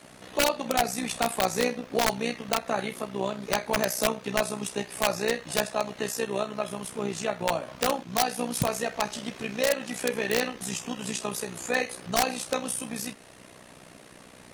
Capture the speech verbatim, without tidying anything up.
Todo o Brasil está fazendo o aumento da tarifa do ônibus. É a correção que nós vamos ter que fazer. Já está no terceiro ano, nós vamos corrigir agora. Então, nós vamos fazer a partir de primeiro de fevereiro. Os estudos estão sendo feitos. Nós estamos subsidiando.